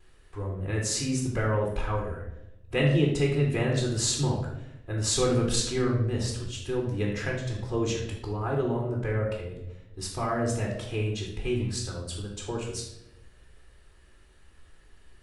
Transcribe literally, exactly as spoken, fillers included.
and had seized the barrel of powder. Then he had taken advantage of the smoke and the sort of obscure mist which filled the entrenched enclosure to glide along the barricade as far as that cage of paving stones where the torch was